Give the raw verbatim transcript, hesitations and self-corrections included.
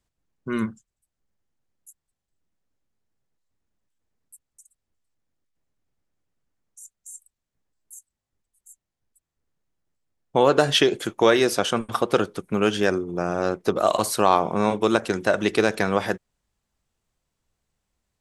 امم. هو ده شيء كويس عشان خاطر التكنولوجيا اللي تبقى اسرع. انا بقول لك انت قبل كده كان الواحد